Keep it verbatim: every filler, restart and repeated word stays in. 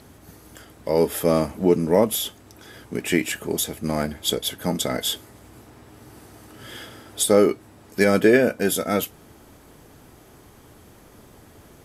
of uh, wooden rods, which each of course have nine sets of contacts. So the idea is that as